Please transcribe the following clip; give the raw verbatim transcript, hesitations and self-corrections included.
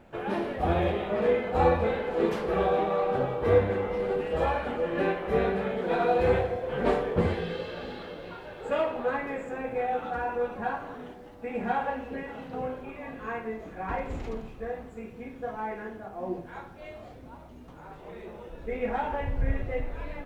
Die Herren bilden nun innen einen Kreis und stellen sich hintereinander auf. Die Herren bilden innen